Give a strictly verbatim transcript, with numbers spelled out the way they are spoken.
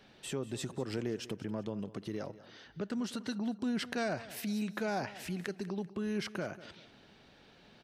Все, до сих пор жалеет, что Примадонну потерял. Потому что ты глупышка, Филька. Филька, ты глупышка.